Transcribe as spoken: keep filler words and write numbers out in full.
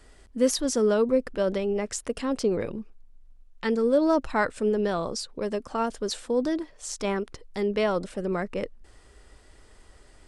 This was a low brick building next the counting room, and a little apart from the mills, where the cloth was folded, stamped, and baled for the market.